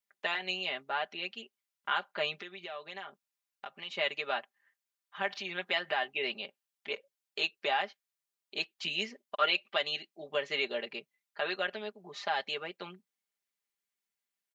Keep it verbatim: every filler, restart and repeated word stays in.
तय नहीं है। बात ये है कि आप कहीं पे भी जाओगे ना, अपने शहर के बाहर, हर चीज़ में प्याज़ डाल के देंगे। पे एक प्याज़, एक चीज़ और एक पनीर ऊपर से रगड़ के। कभी-कभार तो मेरे को गुस्सा आती है, भाई तुम